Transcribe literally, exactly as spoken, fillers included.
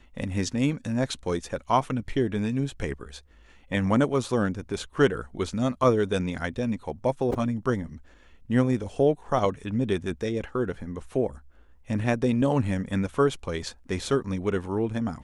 and his name and exploits had often appeared in the newspapers, and when it was learned that this critter was none other than the identical buffalo-hunting Brigham, nearly the whole crowd admitted that they had heard of him before, and had they known him in the first place, they certainly would have ruled him out.